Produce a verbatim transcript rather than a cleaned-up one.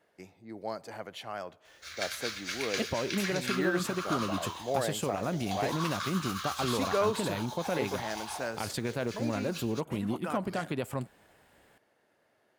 You want to have a child. E poi in ingresso di Lorenza De Cunovic, assessore all'ambiente nominata in giunta allora anche lei in quota Lega. Al segretario comunale azzurro quindi il compito anche di affrontare